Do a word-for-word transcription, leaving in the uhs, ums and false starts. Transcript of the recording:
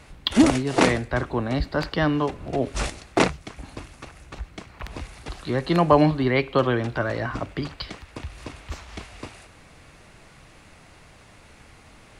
Voy a reventar con estas que ando. Oh. Y aquí nos vamos directo a reventar allá, a pique.